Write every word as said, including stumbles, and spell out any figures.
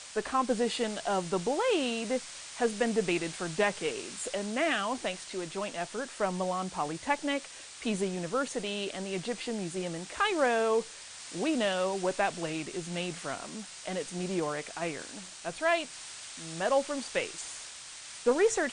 The composition of the blade has been debated for decades, and now, thanks to a joint effort from Milan Polytechnic, Pisa University, and the Egyptian Museum in Cairo, we know what that blade is made from, and it's meteoric iron. That's right, metal from space. The research